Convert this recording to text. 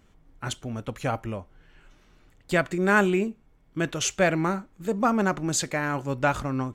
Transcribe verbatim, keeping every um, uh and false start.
ας πούμε, το πιο απλό. Και απ' την άλλη, με το σπέρμα δεν πάμε να πούμε σε κανένα ογδοντάχρονο